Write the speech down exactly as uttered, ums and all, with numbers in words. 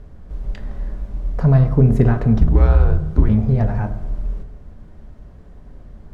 ทำไมคุณศิระถึงคิดว่าตัวเองเหี้ยล่ะครับ